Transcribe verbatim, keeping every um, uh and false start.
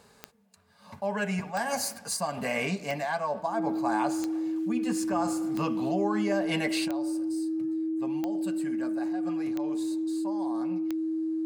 Already last Sunday in adult Bible class, we discussed the Gloria in Excelsis, the multitude of the heavenly host's song